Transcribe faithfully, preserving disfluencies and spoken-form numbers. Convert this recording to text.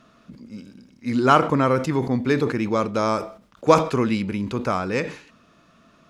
l'arco narrativo completo che riguarda quattro libri in totale,